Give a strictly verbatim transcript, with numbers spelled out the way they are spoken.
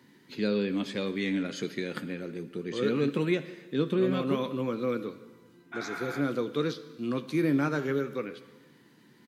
girado demasiado bien en la Sociedad General de Autores. Oye, el otro día... El otro día no, no, no, no, no, no. La Sociedad General de Autores no tiene nada que ver con esto.